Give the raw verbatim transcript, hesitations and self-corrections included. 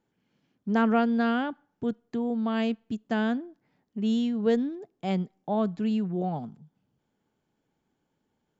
Narana Putumaippittan Lee Wen and Audrey Wong